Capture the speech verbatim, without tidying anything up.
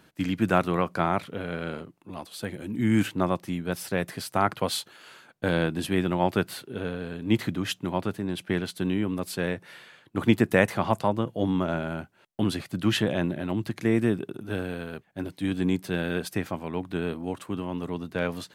Die liepen daar door elkaar, uh, laten we zeggen, een uur nadat die wedstrijd gestaakt was. Uh, de Zweden nog altijd uh, niet gedoucht, nog altijd in hun spelerstenue, omdat zij nog niet de tijd gehad hadden om, uh, om zich te douchen en, en om te kleden. De, en dat duurde niet. Uh, Stefan Valok, de woordvoerder van de Rode Duivels,